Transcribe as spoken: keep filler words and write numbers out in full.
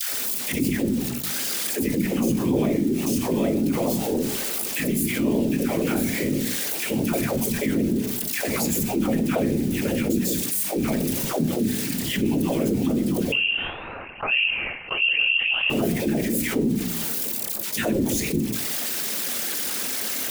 Ejemplo. Es decir, que no solo hay, no solo hay un trabajo de edición, de tablaje, de montaje a posteriori, que además es fundamental en diez años, es fundamental, y un montador es un maldito. En la dirección, ya de por sí,